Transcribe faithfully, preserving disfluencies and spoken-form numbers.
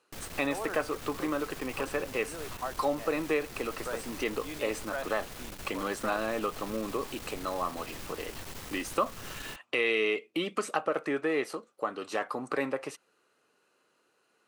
En este caso, tú primero lo que tienes que hacer es comprender que lo que estás sintiendo es natural, que no es nada del otro mundo y que no va a morir por ello. ¿Listo? Eh, y pues a partir de eso, cuando ya comprenda que